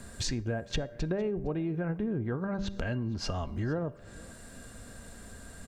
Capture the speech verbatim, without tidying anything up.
receive that check today. What are you going to do? You're going to spend some. You're going to